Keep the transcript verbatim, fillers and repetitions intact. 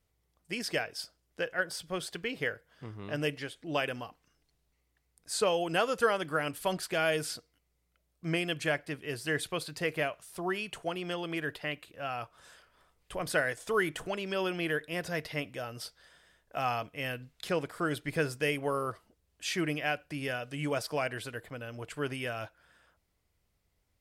these guys that aren't supposed to be here. Mm-hmm. And they just light them up. So now that they're on the ground, Funk's guys' main objective is they're supposed to take out three twenty millimeter tank, uh, tw- I'm sorry, three twenty millimeter anti-tank guns um, and kill the crews because they were shooting at the uh, the U S gliders that are coming in, which were the uh,